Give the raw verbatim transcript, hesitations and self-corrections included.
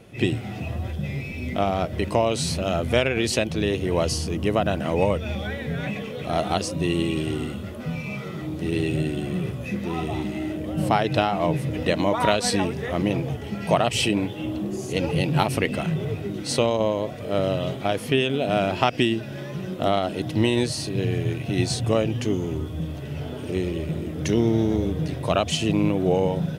P. Uh, because uh, very recently he was given an award uh, as the, the, the fighter of democracy, I mean corruption in, in Africa. So uh, I feel uh, happy. Uh, it means uh, he's going to uh, do the corruption war